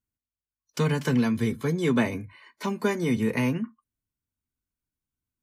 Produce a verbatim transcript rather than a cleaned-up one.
Tôi đã từng làm việc với nhiều bạn thông qua nhiều dự án.